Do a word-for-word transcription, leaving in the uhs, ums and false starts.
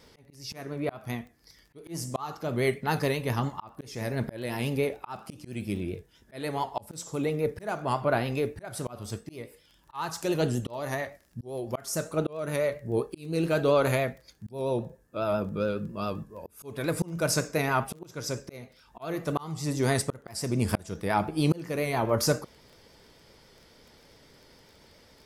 किसी शहर में भी आप हैं तो इस बात का वेट ना करें कि हम आपके शहर में पहले आएंगे आपकी क्यूरी के लिए, पहले वहाँ ऑफिस खोलेंगे, फिर आप वहाँ पर आएंगे, फिर आपसे बात हो सकती है। आजकल का जो दौर है वो व्हाट्सएप का दौर है, वो ईमेल का दौर है, वो वो टेलीफोन कर सकते हैं, आप सब कुछ कर सकते हैं, और ये तमाम चीज़ें जो हैं इस पर पैसे भी नहीं खर्च होते। आप ईमेल करें या व्हाट्सएप